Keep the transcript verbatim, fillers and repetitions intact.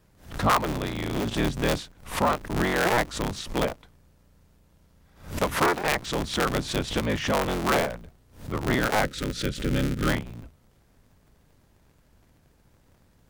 Commonly used is this front-rear axle split. The front axle service system is shown in red, the rear axle system in green.